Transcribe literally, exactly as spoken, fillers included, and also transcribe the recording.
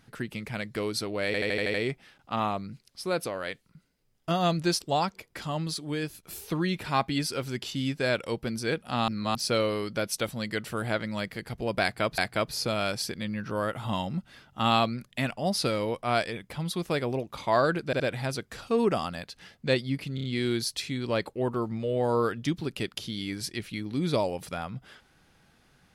creaking kind of goes away. Um, so that's all right. Um, this lock comes with three copies of the key that opens it. Um, so that's definitely good for having like a couple of backups, backups uh, sitting in your drawer at home. Um, and also, uh, it comes with like a little card that, that has a code on it that you can use to like order more duplicate keys if you lose all of them.